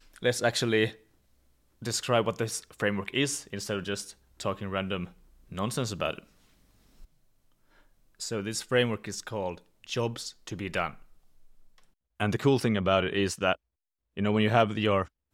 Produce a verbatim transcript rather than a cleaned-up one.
let's actually describe what this framework is instead of just talking random nonsense about it. So this framework is called Jobs to be Done. And the cool thing about it is that, you know, when you have your